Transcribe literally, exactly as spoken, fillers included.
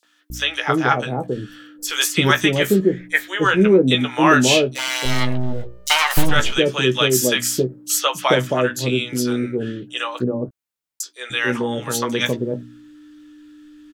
thing to have to happen, happen to this team. I think, I think if, if we were if in, we were in, in the March, March uh, stretch where they played like six like sub five hundred teams and, and you know, you know in their home or something, or something. I,